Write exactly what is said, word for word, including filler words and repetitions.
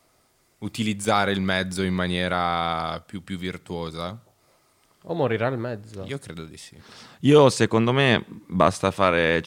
utilizzare il mezzo in maniera più, più virtuosa? O morirà il mezzo? Io credo di sì. Io secondo me basta fare